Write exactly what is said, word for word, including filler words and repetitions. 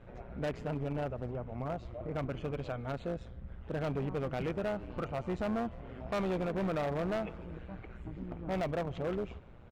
Εντάξει, ήταν δύο νέα τα παιδιά από εμάς, είχαν περισσότερες ανάσες, τρέχαν το γήπεδο καλύτερα, προσπαθήσαμε, πάμε για τον επόμενο αγώνα. Ένα μπράβο σε όλους.